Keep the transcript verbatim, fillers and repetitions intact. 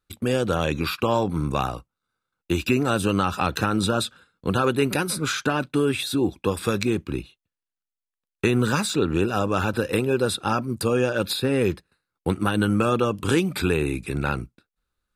nicht mehr, da er gestorben war. Ich ging also nach Arkansas und habe den ganzen Staat durchsucht, doch vergeblich. In Russellville aber hatte Engel das Abenteuer erzählt und meinen Mörder Brinkley genannt.